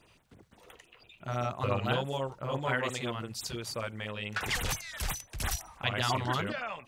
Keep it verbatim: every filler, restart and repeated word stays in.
Uh, on so the left. No more, no oh, more running on suicide meleeing. I, I down one. Down.